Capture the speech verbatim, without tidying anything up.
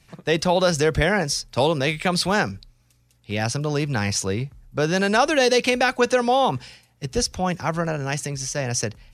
They told us their parents told them they could come swim. He asked them to leave nicely. But then another day, they came back with their mom. At this point, I've run out of nice things to say. And I said,